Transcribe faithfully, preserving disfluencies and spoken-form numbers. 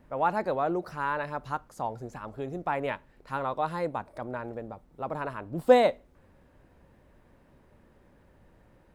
แปลว่าถ้าเกิดว่าลูกค้านะครับพัก สองถึงสาม คืนขึ้นไปเนี่ยทางเราก็ให้บัตรกำนันเป็นแบบรับประทานอาหารบุฟเฟ่